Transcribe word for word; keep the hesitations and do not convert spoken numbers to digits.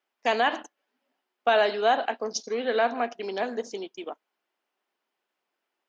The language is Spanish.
Canard para ayudar a construir el arma criminal definitiva.